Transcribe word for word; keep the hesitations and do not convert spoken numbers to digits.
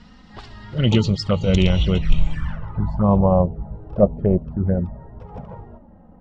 I'm gonna give some stuffed Eddie actually. Some uh, duct tape to him.